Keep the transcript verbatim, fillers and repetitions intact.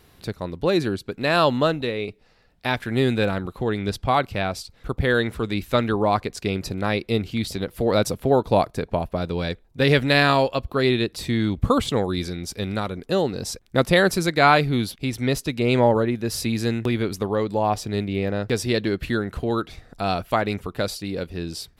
took on the Blazers. But now Monday afternoon that I'm recording this podcast, preparing for the Thunder Rockets game tonight in Houston at four. That's a four o'clock tip-off, by the way. They have now upgraded it to personal reasons and not an illness. Now, Terrence is a guy who's he's missed a game already this season. I believe it was the road loss in Indiana because he had to appear in court uh, fighting for custody of his